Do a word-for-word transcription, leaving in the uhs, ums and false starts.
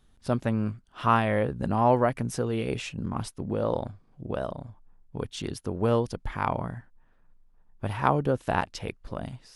Something higher than all reconciliation must the will will, which is the will to power. But how doth that take place?